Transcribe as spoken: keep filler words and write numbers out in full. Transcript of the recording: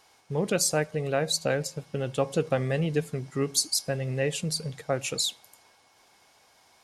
Motorcycling lifestyles have been adopted by many different groups spanning nations and cultures.